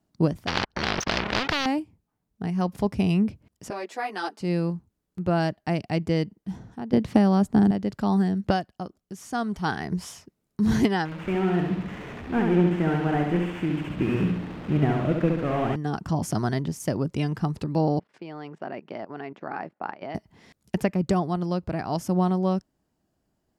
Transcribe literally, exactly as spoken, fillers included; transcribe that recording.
with that. And I was like, okay, my helpful king. So I try not to, but I, I did, I did fail last night. I did call him, but uh, sometimes when I'm feeling, not even feeling, when I just choose to be, you know, a good girl and not call someone and just sit with the uncomfortable feelings that I get when I drive by it. It's like I don't want to look, but I also want to look.